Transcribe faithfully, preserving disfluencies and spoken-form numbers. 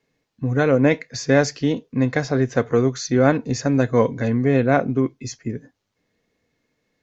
Mural honek, zehazki, nekazaritza produkzioan izandako gainbehera du hizpide.